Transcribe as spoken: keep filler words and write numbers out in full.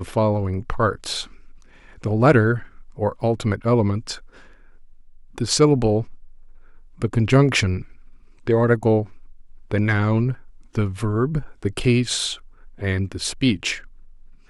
the following parts: the letter, or ultimate element, the syllable, the conjunction, the article, the noun, the verb, the case, and the speech.